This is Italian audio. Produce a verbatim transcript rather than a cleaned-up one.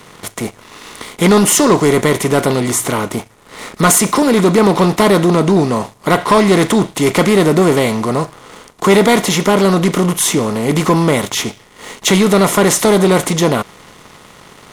E non solo quei reperti datano gli strati, ma siccome li dobbiamo contare ad uno ad uno, raccogliere tutti e capire da dove vengono, quei reperti ci parlano di produzione e di commerci, ci aiutano a fare storia dell'artigianato.